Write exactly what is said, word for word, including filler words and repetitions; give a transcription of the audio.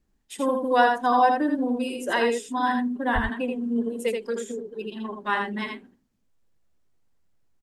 Show हुआ था, और भी मूवीज आयुष्मान खुराना की मूवीज एक तो शूट हुई है भोपाल में।